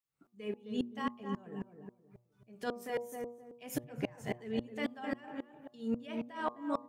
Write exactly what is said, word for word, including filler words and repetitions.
debilita el dólar. Entonces, eso es lo que hace, debilita el dólar, inyecta un